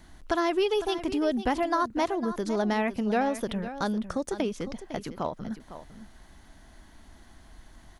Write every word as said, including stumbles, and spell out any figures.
But I really but think I that really you had better not meddle with little American girls that are uncultivated, as you call them.